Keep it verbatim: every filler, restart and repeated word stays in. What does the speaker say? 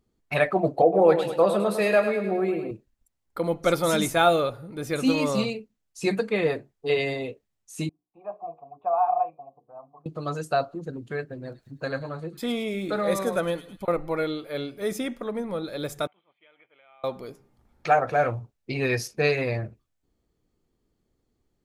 Era como cómodo, chistoso, no sé, era muy, muy... Como Sí, sí, personalizado, de cierto sí, modo. sí, siento que eh, sí, tiras como que mucha barra y como que te da un poquito más de estatus el hecho de tener un teléfono así, Sí, es que pero también por, por el, el eh, sí, por lo mismo, el el estatus social que se le ha dado, pues. claro, claro, y de este...